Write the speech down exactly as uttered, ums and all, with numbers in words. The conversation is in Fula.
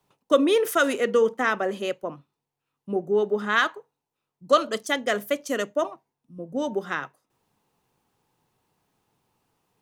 ko min fawi e dow taabal he pom mo goobu haako gonɗo caggal feccere pom mo goobu haako